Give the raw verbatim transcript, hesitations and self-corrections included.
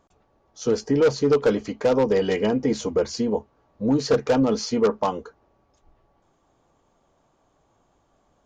Su estilo ha sido calificado de elegante y subversivo, muy cercano al cyberpunk.